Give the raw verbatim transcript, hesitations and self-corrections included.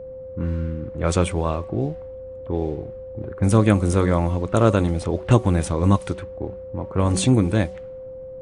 음, 여자 좋아하고 또 근석이 형 근석이 형 하고 따라다니면서 옥타곤에서 음악도 듣고 뭐 그런 친구인데